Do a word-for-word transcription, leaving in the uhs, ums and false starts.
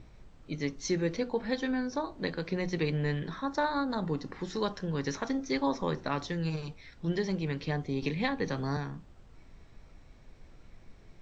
이제 집을 테이크업 해주면서 내가 걔네 집에 있는 하자나 뭐 이제 보수 같은 거 이제 사진 찍어서 이제 나중에 문제 생기면 걔한테 얘기를 해야 되잖아.